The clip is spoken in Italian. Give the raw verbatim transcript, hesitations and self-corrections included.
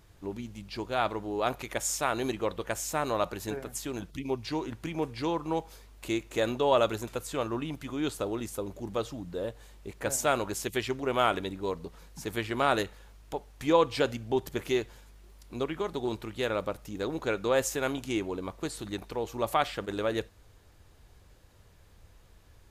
lo vidi giocare proprio anche Cassano. Io mi ricordo Cassano alla Sì. presentazione, il primo, gio- il primo giorno che, che andò alla presentazione all'Olimpico. Io stavo lì, stavo in curva sud, eh, e Sì. Cassano che si fece pure male, mi ricordo, si fece male, po- pioggia di botte, perché non ricordo contro chi era la partita, comunque doveva essere amichevole, ma questo gli entrò sulla fascia per levargli a